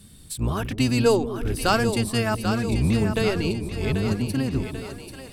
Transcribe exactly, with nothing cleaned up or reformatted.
Smart టీవీలో ప్రసారం చేసే యాప్లు ఇన్ని ఉంటాయని నేను ఊహించలేదు.